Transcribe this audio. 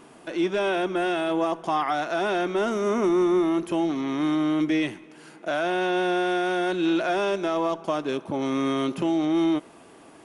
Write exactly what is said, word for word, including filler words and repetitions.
إذا ما وقع آمنتم به الآن وقد كنتم